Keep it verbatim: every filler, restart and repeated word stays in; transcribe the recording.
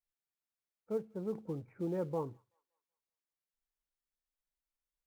Pir sivilkun çûne bam